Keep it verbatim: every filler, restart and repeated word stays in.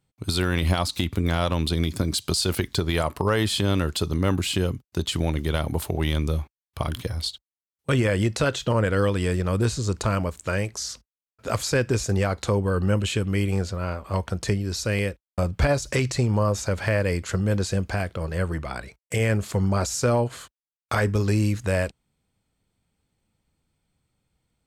Is there any housekeeping items, anything specific to the operation or to the membership that you want to get out before we end the podcast? Well, yeah, you touched on it earlier. You know, this is a time of thanks. I've said this in the October membership meetings, and I, I'll continue to say it. Uh, the past eighteen months have had a tremendous impact on everybody. And for myself, I believe that